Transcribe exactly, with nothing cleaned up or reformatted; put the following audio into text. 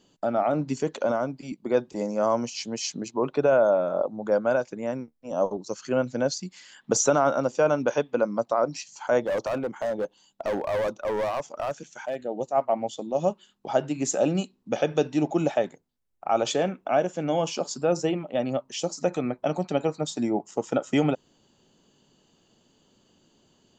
انا عندي فك انا عندي بجد يعني، اه مش مش مش بقول كده مجاملة يعني او تفخيرا في نفسي. بس انا ع- انا فعلا بحب لما امشي في حاجه او اتعلم حاجه، او او أد- او أعف- اعافر في حاجه واتعب عم اوصل لها، وحد يجي يسالني بحب اديله كل حاجه. علشان عارف ان هو الشخص ده زي ما يعني الشخص ده كان، انا كنت مكانه في نفس اليوم، في, في في يوم